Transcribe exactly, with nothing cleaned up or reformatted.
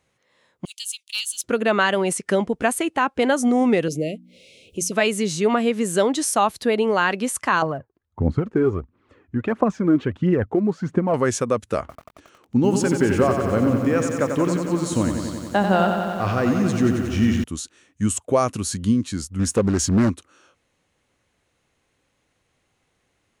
Muitas empresas programaram esse campo para aceitar apenas números, né? Isso vai exigir uma revisão de software em larga escala. Com certeza. E o que é fascinante aqui é como o sistema vai se adaptar. O novo C N P J vai manter as quatorze posições, uhum. a raiz de oito dígitos e os quatro seguintes do estabelecimento